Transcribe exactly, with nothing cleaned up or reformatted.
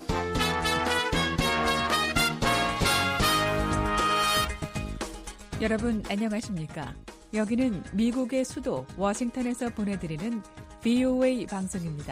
여러분 안녕하십니까? 여기는 미국의 수도 워싱턴에서 보내드리는 브이오에이 방송입니다.